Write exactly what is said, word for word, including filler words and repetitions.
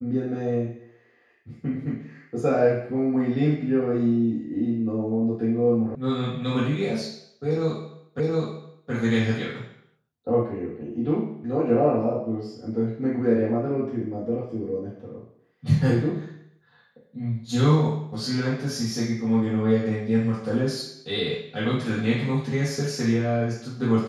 También me o sea, es como muy limpio y y no no tengo hemorra No no no morirías, pero pero perderías la pierna. okey, okey. ¿Y tú? No, yo la verdad, pues, entonces me cuidaría más de los ti más de los tiburones, pero pero, ¿y tú? Yo, posiblemente, si sé que como que no voy a tener días mortales, eh, algo entretenido que me gustaría hacer sería estos deportes